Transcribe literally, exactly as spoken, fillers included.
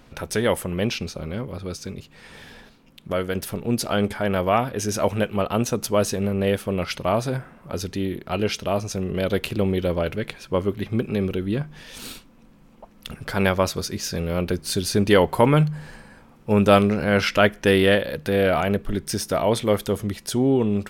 tatsächlich auch von Menschen sein, ja, was weiß denn ich. Weil wenn es von uns allen keiner war, es ist auch nicht mal ansatzweise in der Nähe von der Straße, also die alle Straßen sind mehrere Kilometer weit weg, es war wirklich mitten im Revier. Kann ja was, was ich sehe, ja. Und jetzt sind die auch kommen und dann äh, steigt der, der eine Polizist, der ausläuft, auf mich zu und